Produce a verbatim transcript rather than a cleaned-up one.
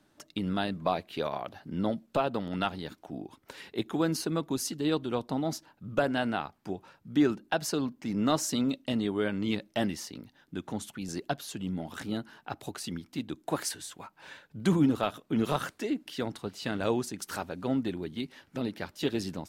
in my backyard, non pas dans mon arrière-cour. Et Cohen se moque aussi d'ailleurs de leur tendance banana pour build absolutely nothing anywhere near anything. Ne construisez absolument rien à proximité de quoi que ce soit. D'où une, rare, une rareté qui entretient la hausse extravagante des loyers dans les quartiers résidentiels.